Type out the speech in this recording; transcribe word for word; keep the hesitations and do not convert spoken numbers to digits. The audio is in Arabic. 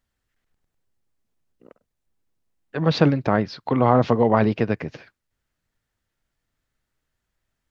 يا باشا اللي انت عايزه كله هعرف اجاوب عليه كده كده.